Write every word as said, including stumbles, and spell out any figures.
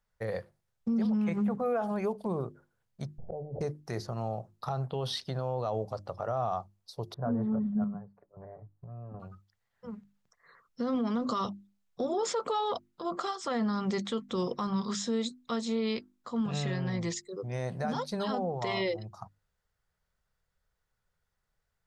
えーでもうんうんうん。結局、あの、よく行った店って、その、関東式のが多かったから、そちらでしかうんうん知らないですけどね。うん。うん。でもなんか、大阪は関西なんでちょっとあの薄い味かうもしれないでん。すけど、ね。で、あ名っちの古屋っ方は、て、うんか、